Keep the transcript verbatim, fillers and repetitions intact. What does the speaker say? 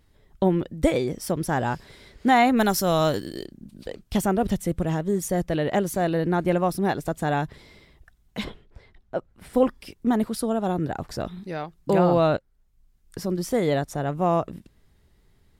om dig som så här, nej men alltså Cassandra har betett sig på det här viset, eller Elsa eller Nadja eller vad som helst, att så här, folk, människor sårar varandra också. Ja. Och ja. som du säger, att så här, vad,